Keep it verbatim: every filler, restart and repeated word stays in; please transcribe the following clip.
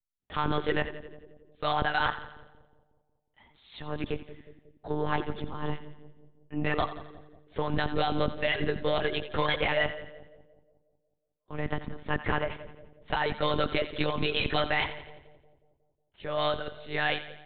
楽しむ。そうだわ。正直、怖い時もある。でも、そんな不安も全部ボールに超えてやる。俺たちのサッカーで最高の景色を見に行こうぜ。今日の試合。